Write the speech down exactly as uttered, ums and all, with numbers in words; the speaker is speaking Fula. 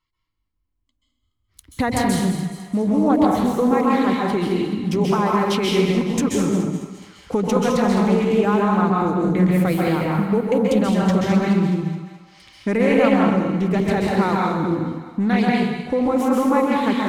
Tati, mo huwata fuu ɗo mari hakke joɓaade ceede luttuɗum ko jogata mo be iyaalu maako nder fayda, bo ɓeddina mo to nangi, reena mo diga talkaaku. Nayi, ko moye fuu ɗo mari hakke